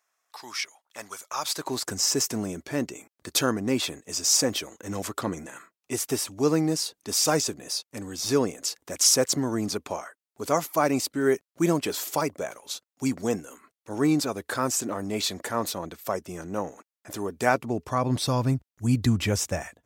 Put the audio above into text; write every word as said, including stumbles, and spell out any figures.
crucial. And with obstacles consistently impending, determination is essential in overcoming them. It's this willingness, decisiveness, and resilience that sets Marines apart. With our fighting spirit, we don't just fight battles, we win them. Marines are the constant our nation counts on to fight the unknown. And through adaptable problem solving, we do just that.